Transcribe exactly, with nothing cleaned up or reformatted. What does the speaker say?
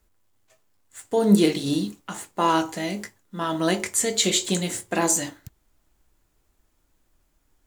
V pondělí a v pátek mám lekce češtiny v Praze.